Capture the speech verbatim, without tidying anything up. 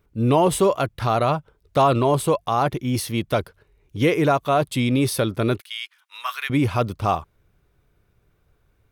نو سو اٹھارہ تا نو سو آٹھ عیسوی تک یہ علاقہ چینی سلطنت کی مغربی حد تھا.